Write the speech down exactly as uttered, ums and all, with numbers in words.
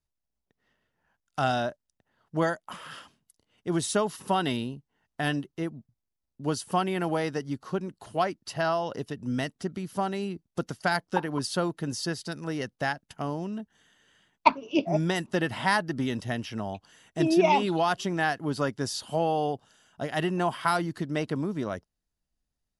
uh, where it was so funny, and it was funny in a way that you couldn't quite tell if it meant to be funny, but the fact that it was so consistently at that tone yes. meant that it had to be intentional. And to yes. me, watching that was like this whole, like, I didn't know how you could make a movie like